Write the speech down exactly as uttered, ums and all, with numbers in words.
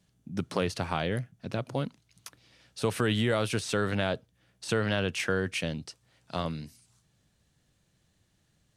the place to hire at that point. So for a year, I was just serving at serving at a church, and um,